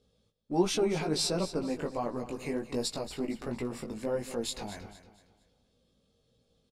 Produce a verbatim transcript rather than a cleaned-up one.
We'll show you how to set up the MakerBot Replicator desktop three D printer for the very first time.